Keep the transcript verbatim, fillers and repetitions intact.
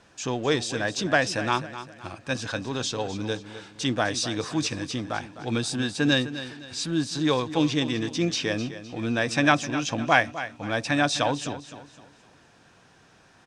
说我也是来敬拜神啊啊！但是很多的时候，我们的敬拜是一个肤浅的敬拜。我们是不是真的？是不是只有奉献一点的金钱？我们来参加主日崇拜，我们来参加小组，